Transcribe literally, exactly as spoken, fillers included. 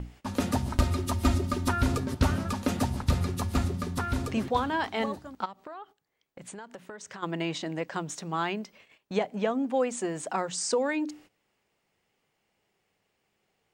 Tijuana and Welcome. Opera? It's not the first combination that comes to mind, yet young voices are soaring